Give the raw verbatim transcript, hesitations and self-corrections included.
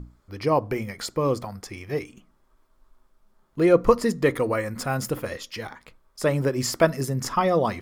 the job being exposed on T V. Leo puts his dick away and turns to face Jack, saying that he's spent his entire life